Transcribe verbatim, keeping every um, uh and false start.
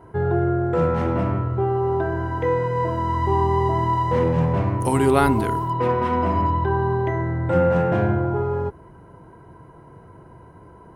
Audiolandr.